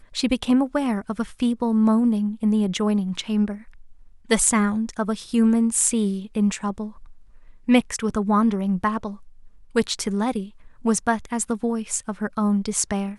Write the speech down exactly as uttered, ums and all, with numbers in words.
she became aware of a feeble moaning in the adjoining chamber, the sound of a human sea in trouble, mixed with a wandering babble, which to Letty was but as the voice of her own despair.